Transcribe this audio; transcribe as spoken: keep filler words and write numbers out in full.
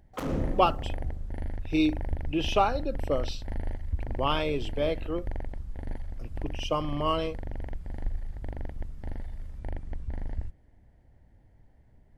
But he decided first to buy his bakery and put some money